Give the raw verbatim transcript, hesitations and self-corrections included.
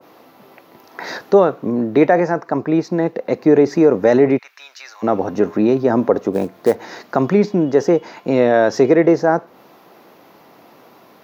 तो डेटा के साथ कंप्लीटनेस, एक्यूरेसी और वैलिडिटी तीन चीज़ होना बहुत ज़रूरी है, ये हम पढ़ चुके हैं। कंप्लीट जैसे सिक्योरिटी के साथ